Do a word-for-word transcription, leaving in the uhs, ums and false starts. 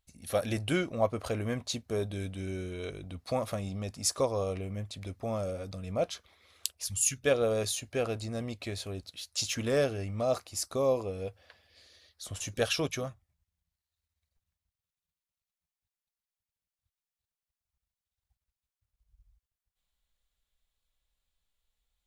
Enfin, les deux ont à peu près le même type de, de, de points. Enfin, ils mettent, ils scorent euh, le même type de points euh, dans les matchs. Ils sont super, euh, super dynamiques sur les t- titulaires. Ils marquent, ils scorent. Euh, ils sont super chauds, tu vois.